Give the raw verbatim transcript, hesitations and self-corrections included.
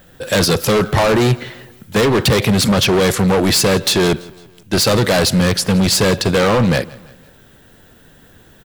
as a third party, they were taking as much away from what we said to this other guy's mix than we said to their own mix.